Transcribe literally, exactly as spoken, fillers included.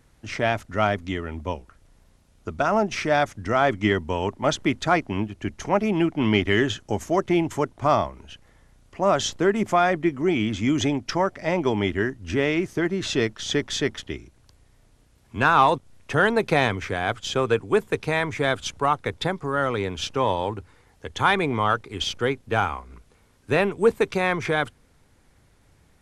shaft drive gear and bolt. The balance shaft drive gear bolt must be tightened to twenty newton meters or fourteen foot-pounds, plus thirty-five degrees using torque angle meter J thirty-six six sixty. Now, turn the camshaft so that with the camshaft sprocket temporarily installed, the timing mark is straight down. Then, with the camshaft